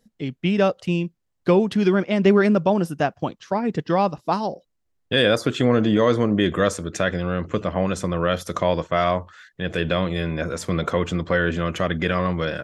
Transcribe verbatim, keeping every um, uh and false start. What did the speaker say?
a beat up team go to the rim, and they were in the bonus at that point. Try to draw the foul. Yeah, that's what you want to do. You always want to be aggressive attacking the rim, put the onus on the refs to call the foul. And if they don't, then that's when the coach and the players, you know, try to get on them. But